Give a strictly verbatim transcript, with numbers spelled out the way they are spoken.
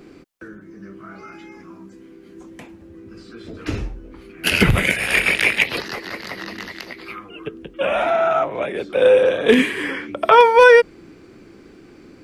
in their biological home. The system can oh my god. Oh my god.